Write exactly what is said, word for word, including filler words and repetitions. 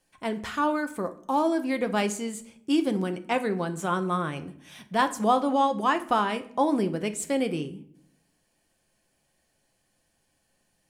and power for all of your devices, even when everyone's online. That's wall-to-wall Wi-Fi only with Xfinity.